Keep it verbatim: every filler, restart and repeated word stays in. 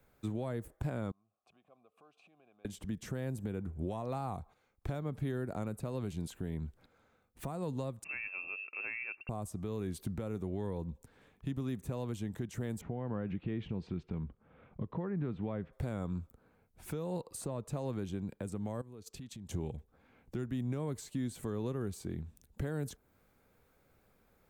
his wife, Pem, to become the first human image to be transmitted. Voila! Pem appeared on a television screen. Philo loved possibilities to better the world. He believed television could transform our educational system. According to his wife, Pem, Phil saw television as a marvelous teaching tool. There would be no excuse for illiteracy. Parents